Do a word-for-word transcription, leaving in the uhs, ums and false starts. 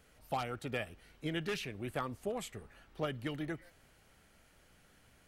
fire today. In addition, we found Forster pled guilty to